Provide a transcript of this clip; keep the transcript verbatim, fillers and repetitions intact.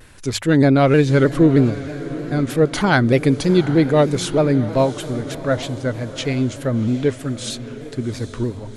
The Stringer nodded his head approvingly, and for a time they continued to regard the swelling bulks with expressions that had changed from indifference to disapproval.